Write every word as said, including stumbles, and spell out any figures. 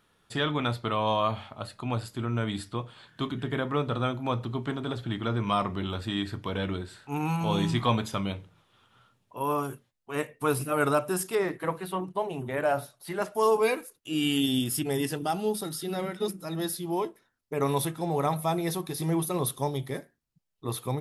Sí, algunas, pero ah, así como ese estilo no he visto. Tú que- te quería preguntar también como, ¿tú qué opinas de las películas de Marvel, así superhéroes? O D C Mm, Comics también. oh, eh, pues la verdad es que creo que son domingueras. Sí las puedo ver y si me dicen vamos al cine a verlos, tal vez sí voy, pero no soy como gran fan y eso que sí me gustan los cómics, ¿eh? Los cómics.